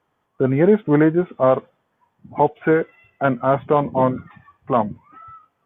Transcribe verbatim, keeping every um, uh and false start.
The nearest villages are Hopsey and Aston-on-Clun.